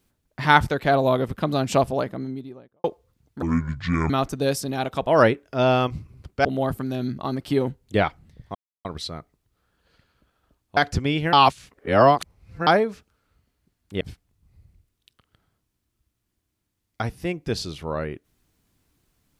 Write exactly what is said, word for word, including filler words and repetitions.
half their catalog. If it comes on shuffle, like I'm immediately like, oh, ready to jam. I'm out to this and add a couple. All right, um, back- more from them on the queue. Yeah, one hundred percent. Back to me here. Off era five. Yeah, I think this is right.